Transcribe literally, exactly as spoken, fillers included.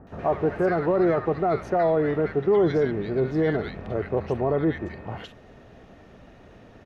Ako je cena goriva kod nas kao i u nekoj drugoj zemlji, razvijenoj, to što mora biti.